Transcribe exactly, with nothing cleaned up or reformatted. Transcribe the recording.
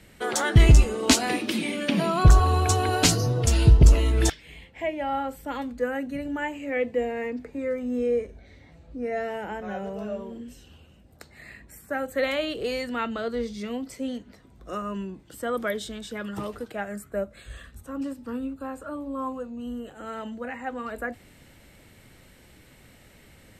Hey y'all, so I'm done getting my hair done, period. Yeah, I know. So today is my mother's Juneteenth um celebration. She having a whole cookout and stuff. So I'm just bringing you guys along with me. Um, what I have on is I